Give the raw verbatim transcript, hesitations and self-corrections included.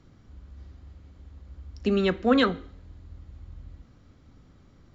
ты меня понял